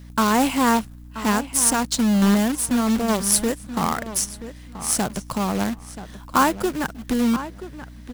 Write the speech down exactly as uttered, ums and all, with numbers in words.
I have had such an immense number of sweethearts, said the caller. I could not be